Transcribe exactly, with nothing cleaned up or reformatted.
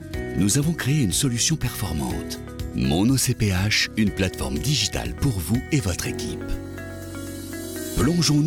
Nous avons créé une solution performante. Mon O C P H, une plateforme digitale pour vous et votre équipe. Plongeons-nous